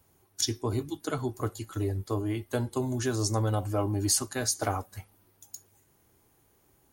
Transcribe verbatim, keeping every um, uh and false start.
Při pohybu trhu proti klientovi tento může zaznamenat velmi vysoké ztráty.